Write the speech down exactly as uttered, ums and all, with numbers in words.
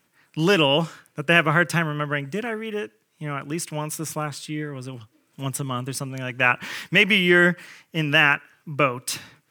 little that they have a hard time remembering, did I read it, you know, at least once this last year? Was it once a month or something like that? Maybe you're in that boat.